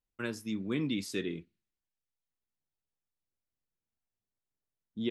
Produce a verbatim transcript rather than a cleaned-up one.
Known as the Windy City.